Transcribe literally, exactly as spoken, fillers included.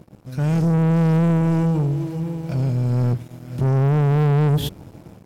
karo